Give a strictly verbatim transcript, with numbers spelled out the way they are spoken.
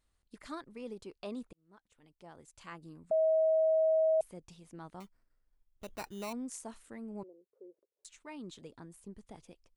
You can't really do anything much when a girl is tagging r***, he said to his mother. But that long-suffering woman proved strangely unsympathetic.